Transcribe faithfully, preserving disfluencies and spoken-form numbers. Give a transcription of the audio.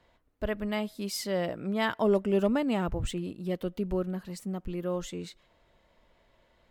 Πρέπει να έχεις μια ολοκληρωμένη άποψη για το τι μπορεί να χρειαστεί να πληρώσεις